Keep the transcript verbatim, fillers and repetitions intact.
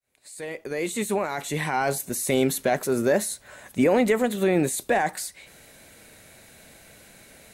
Say, the H T C One actually has the same specs as this. The only difference between the specs